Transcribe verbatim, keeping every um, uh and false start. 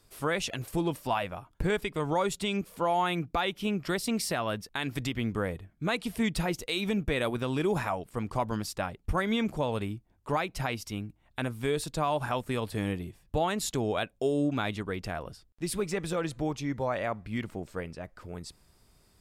fresh and full of flavour. Perfect for roasting, frying, baking, dressing salads and for dipping bread. Make your food taste even better with a little help from Cobram Estate. Premium quality, great tasting and a versatile, healthy alternative. Buy and store at all major retailers. This week's episode is brought to you by our beautiful friends at Coins.